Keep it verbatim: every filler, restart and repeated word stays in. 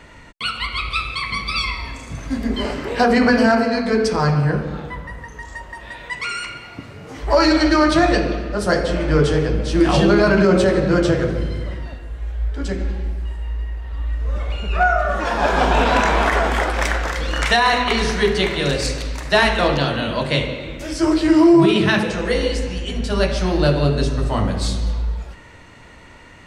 Have you been having a good time here? Oh, you can do a chicken. That's right, she can do a chicken. She, no. she learned how to do a chicken. Do a chicken. Do a chicken. That is ridiculous. That, oh, no, no, no, okay. That's so cute. We have to raise the intellectual level of this performance.